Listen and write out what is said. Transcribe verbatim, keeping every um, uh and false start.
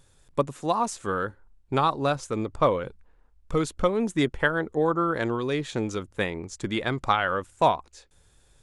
But the philosopher, not less than the poet, postpones the apparent order and relations of things to the empire of thought.